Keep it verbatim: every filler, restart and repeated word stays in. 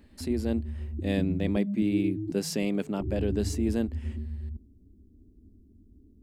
season, and they might be the same, if not better, this season.